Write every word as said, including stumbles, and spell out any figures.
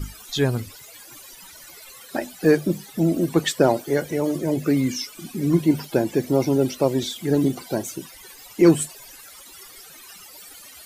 género. Bem, o, o, o Paquistão é, é, um, é um país muito importante, é que nós não damos talvez grande importância. É o